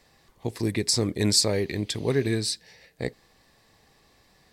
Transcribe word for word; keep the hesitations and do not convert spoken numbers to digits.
hopefully get some insight into what it is that